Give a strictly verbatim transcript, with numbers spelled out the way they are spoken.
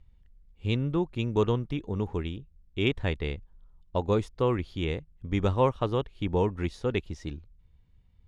হিন্দু কিংবদন্তি অনুসৰি এই ঠাইতে অগস্ত্য ঋষিয়ে বিবাহৰ সাজত শিৱৰ দৃশ্য দেখিছিল।